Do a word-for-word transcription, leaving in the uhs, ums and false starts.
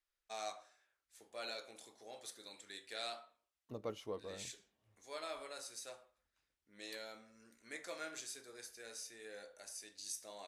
Ah, faut pas aller à contre-courant parce que dans tous les cas, On n'a pas le choix, quoi. les Ouais. ch- voilà, voilà, c'est ça. Mais, euh, mais quand même, j'essaie de rester assez, euh, assez distant